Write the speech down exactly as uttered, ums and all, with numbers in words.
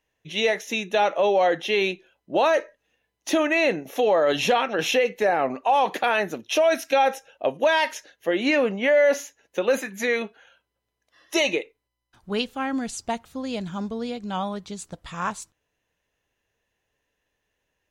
G X C dot org. What? Tune in for a genre shakedown, all kinds of choice cuts of wax for you and yours to listen to. Dig it. Wayfarm respectfully and humbly acknowledges the past,